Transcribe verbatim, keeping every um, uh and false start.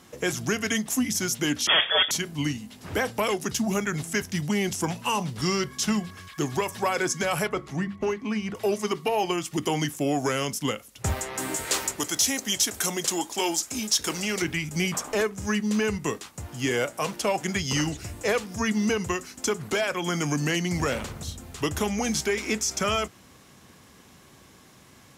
as Rivet increases their championship lead. Backed by over two hundred fifty wins from I'm Good Too, the Rough Riders now have a three-point lead over the Ballers with only four rounds left. With the championship coming to a close, each community needs every member, yeah, I'm talking to you, every member to battle in the remaining rounds. But come Wednesday, it's time